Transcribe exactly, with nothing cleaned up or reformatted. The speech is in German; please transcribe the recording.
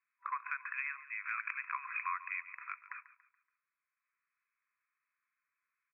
konzentrieren, die wirklich ausschlaggebend sind.